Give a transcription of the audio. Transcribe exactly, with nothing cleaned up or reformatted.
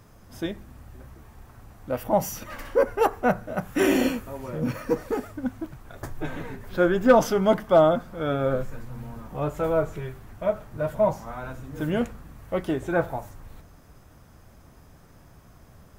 C'est la France. Ah ouais. J'avais dit on se moque pas. Hein. Euh... Oh, ça va, c'est... Hop, la France. Voilà, c'est mieux. C'est mieux ? Ok, c'est la France.